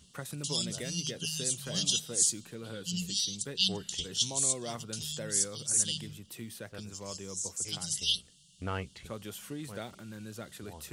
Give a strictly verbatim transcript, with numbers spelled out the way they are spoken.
Pressing the button again, you get the same settings of thirty-two kilohertz and sixteen bits, fourteen, but it's mono rather than stereo, and then it gives you two seconds of audio buffer time. nineteen, so I'll just freeze that, and then there's actually two